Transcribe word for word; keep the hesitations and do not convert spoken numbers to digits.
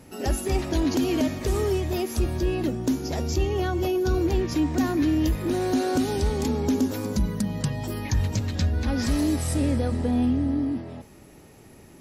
Pra ser tão direto e decidido, já tinha alguém, não mente pra mim, não. A gente se deu bem.